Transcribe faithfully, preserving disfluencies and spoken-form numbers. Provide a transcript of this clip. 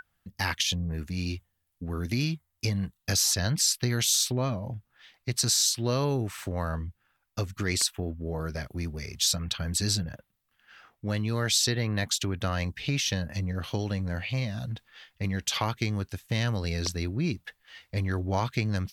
action movie worthy in a sense. They are slow. It's a slow form of graceful war that we wage sometimes, isn't it? When you're sitting next to a dying patient and you're holding their hand and you're talking with the family as they weep and you're walking them